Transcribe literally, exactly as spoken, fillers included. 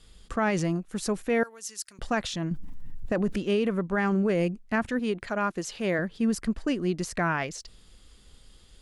prizing, for so fair was his complexion, that with the aid of a brown wig, after he had cut off his hair, he was completely disguised.